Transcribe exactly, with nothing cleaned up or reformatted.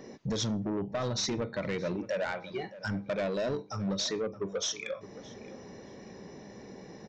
Desenvolupà la seva carrera literària en paral·lel amb la seva professió.